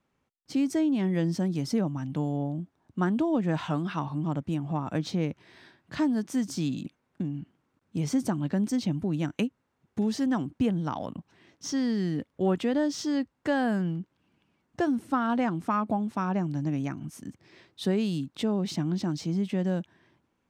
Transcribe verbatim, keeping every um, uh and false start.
其实这一年人生也是有蛮多蛮多我觉得很好很好的变化，而且看着自己嗯也是长得跟之前不一样，诶不是那种变老了，是我觉得是更更发亮发光发亮的那个样子。所以就想想其实觉得